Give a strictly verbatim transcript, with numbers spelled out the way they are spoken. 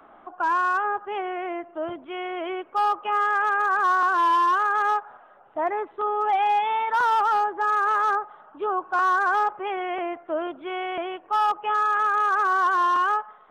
काफिर तुझको क्या सरसुए रोजा झुका फिर तुझको क्या